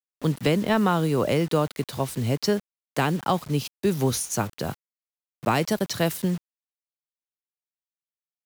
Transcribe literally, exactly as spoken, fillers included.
und wenn er Mario L. dort getroffen hätte, dann auch nicht bewusst, sagt er. Weitere Treffen